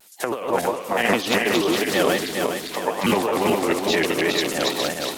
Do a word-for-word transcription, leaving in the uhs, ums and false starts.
Hello, my name is James.